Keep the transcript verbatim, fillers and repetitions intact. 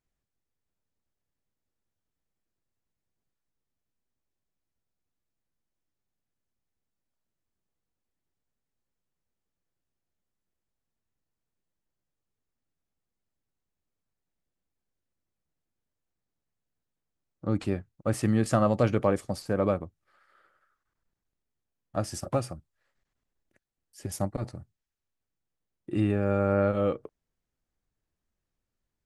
Ok. Ouais, c'est mieux, c'est un avantage de parler français là-bas, quoi. Ah, c'est sympa ça. C'est sympa, toi. Et euh,